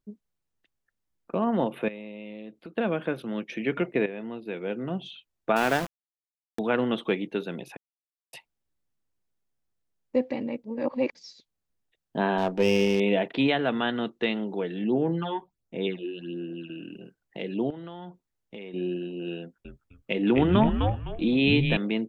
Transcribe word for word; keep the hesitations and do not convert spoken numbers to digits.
¿Cómo, Fe? Tú trabajas mucho. Yo creo que debemos de vernos para jugar unos jueguitos de mesa. Depende de juegos. A ver, aquí a la mano tengo el uno, el el uno, el el uno y también